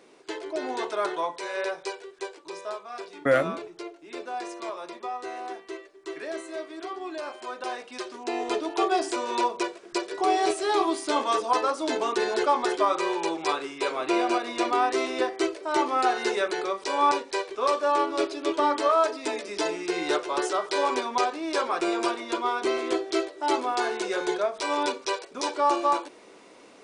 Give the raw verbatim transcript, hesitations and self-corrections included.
como outra qualquer. Gostava de baile e da escola de balé. Cresceu, virou mulher, foi daí que tudo começou. Conheceu os sambas, rodas, um bando e nunca mais parou. Maria, Maria, Maria, Maria, a Maria microfone. Toda noite no pagode, de dia passa fome. Oh, Maria, Maria, Maria, Maria, a Maria microfone. Do cavaco